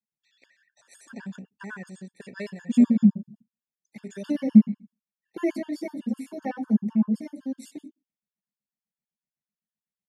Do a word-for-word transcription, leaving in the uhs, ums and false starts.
市场很大，就是最最难受的。我觉得对这个现实的负担很大，我现在就是